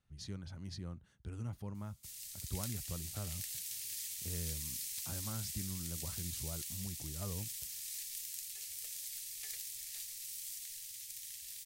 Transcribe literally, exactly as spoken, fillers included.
misiones a misión, pero de una forma actual y actualizada. Eh, además tiene un lenguaje visual muy cuidado.